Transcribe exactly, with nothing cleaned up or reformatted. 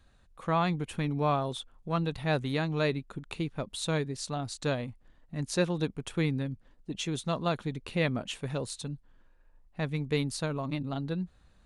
crying between whiles, wondered how the young lady could keep up so this last day, and settled it between them that she was not likely to care much for Helston, having been so long in London.